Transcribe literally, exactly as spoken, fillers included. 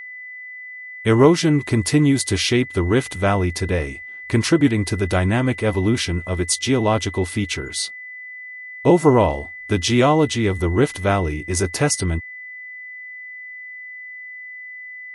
Erosion continues to shape the Rift Valley today, contributing to the dynamic evolution of its geological features. Overall, the geology of the Rift Valley is a testament